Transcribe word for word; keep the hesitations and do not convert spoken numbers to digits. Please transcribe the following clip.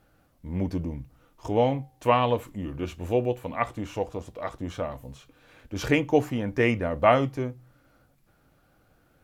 moeten doen. Gewoon twaalf uur. Dus bijvoorbeeld van acht uur 's ochtends tot acht uur 's avonds. Dus geen koffie en thee daarbuiten.